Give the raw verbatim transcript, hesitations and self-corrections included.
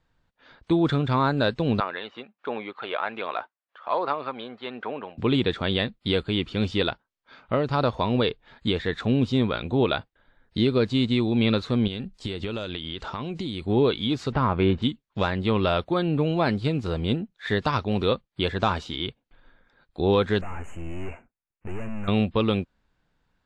都城长安的动荡人心终于可以安定了，朝堂和民间种种不利的传言也可以平息了，而他的皇位也是重新稳固了。一个籍籍无名的村民解决了李唐帝国一次大危机，挽救了关中万千子民，是大功德也是大喜。国之大喜，连能不论